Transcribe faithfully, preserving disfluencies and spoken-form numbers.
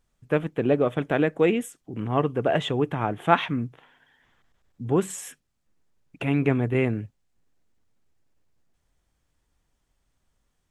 حطيتها في التلاجة وقفلت عليها كويس، والنهارده بقى شويتها على الفحم. بص، كان جمدان.